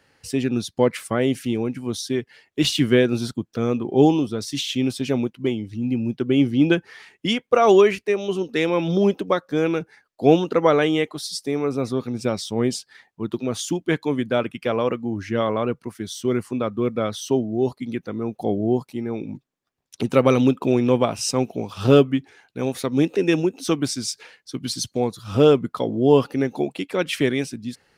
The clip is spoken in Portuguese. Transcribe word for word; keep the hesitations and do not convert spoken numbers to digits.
seja no Spotify, enfim, onde você estiver nos escutando ou nos assistindo, seja muito bem-vindo e muito bem-vinda. E para hoje temos um tema muito bacana, como trabalhar em ecossistemas nas organizações. Eu estou com uma super convidada aqui, que é a Laura Gurgel. A Laura é professora e fundadora da Soul Working, que também é um coworking, né, um e trabalha muito com inovação, com hub, né? Vamos entender muito sobre esses, sobre esses pontos, hub, coworking, né? Com, o que, que é a diferença disso?